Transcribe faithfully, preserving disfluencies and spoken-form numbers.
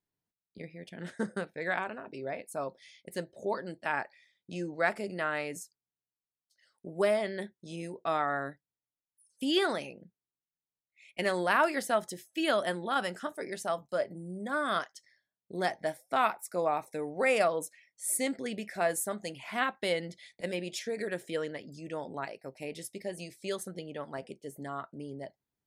you're here trying to figure out how to not be, right? So it's important that you recognize when you are feeling and allow yourself to feel and love and comfort yourself, but not let the thoughts go off the rails simply because something happened that maybe triggered a feeling that you don't like, okay? Just because you feel something you don't like, it does not mean that